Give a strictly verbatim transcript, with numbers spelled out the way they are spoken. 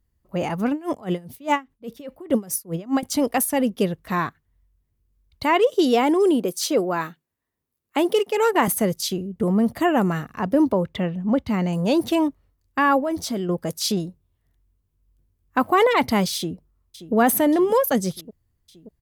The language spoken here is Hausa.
Akwai a birnin Olympia da ke kudu maso yammacin ƙasar Girka. Tarihi ya nuni da cewa an ƙirƙiro gasar ce domin karrama abin bautar mutanen yankin a wancan lokaci. A kwana a tashi, wasannin motsa jiki